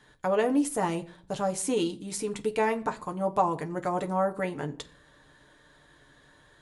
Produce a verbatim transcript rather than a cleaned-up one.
I will only say that I see you seem to be going back on your bargain regarding our agreement.